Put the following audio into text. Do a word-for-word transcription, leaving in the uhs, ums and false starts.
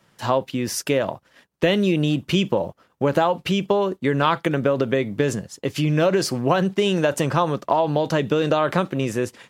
to help you scale. Then you need people. Without people, you're not going to build a big business. If you notice, one thing that's in common with all multi-billion dollar companies is